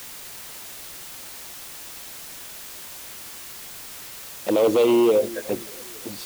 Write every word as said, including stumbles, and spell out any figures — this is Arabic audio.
اللي هو زي